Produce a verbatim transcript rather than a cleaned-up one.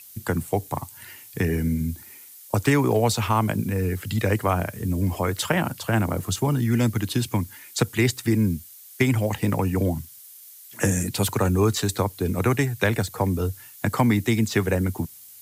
gør den frugtbar. Øhm, og derudover så har man, øh, fordi der ikke var nogen høje træer, træerne var forsvundet i Jylland på det tidspunkt, så blæste vinden benhårdt hen over jorden. Øh, så skulle der noget til at stoppe den, og det var det, Dalgas kom med. Han kom med ideen til, hvordan man kunne